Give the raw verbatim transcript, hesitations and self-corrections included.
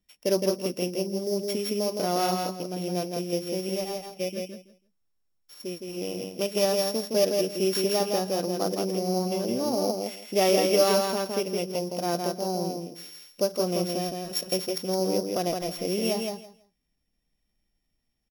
pero porque tengo muchísimo trabajo. Imagínate, y ese día sí, me queda súper difícil aplazar un matrimonio. No, ya, ya yo hasta firmé contrato con, pues, con esos, esos novios para ese día.